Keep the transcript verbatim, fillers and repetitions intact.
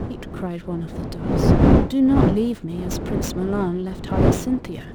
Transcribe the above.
Wait, cried one of the doves. Do not leave me as Prince Milan left Hyacinthia.